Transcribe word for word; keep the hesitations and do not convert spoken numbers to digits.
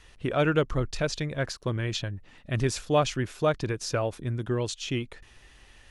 He uttered a protesting exclamation, and his flush reflected itself in the girl's cheek.